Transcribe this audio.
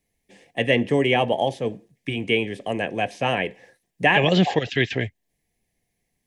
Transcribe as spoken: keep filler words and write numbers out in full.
and then Jordi Alba also being dangerous on that left side. That it was a four three three.